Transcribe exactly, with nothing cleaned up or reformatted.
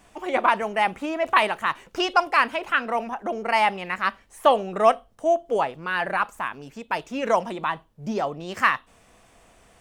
พยาบาลโรงแรมพี่ไม่ไปหรอกค่ะพี่ต้องการให้ทางโรงโรงแรมเนี่ยนะคะส่งรถผู้ป่วยมารับสามีพี่ไปที่โรงพยาบาลเดี๋ยวนี้ค่ะ